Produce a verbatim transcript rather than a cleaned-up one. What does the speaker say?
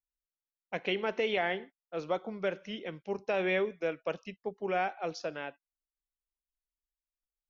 Aquell mateix any es va convertir en portaveu del Partit Popular al Senat.